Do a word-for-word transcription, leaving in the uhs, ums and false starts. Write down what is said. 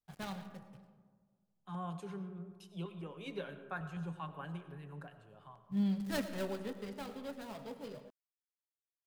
这样的事情。啊，就是有有一点半军事化管理的那种感觉哈。嗯，确实，我觉得学校多多少少都会有。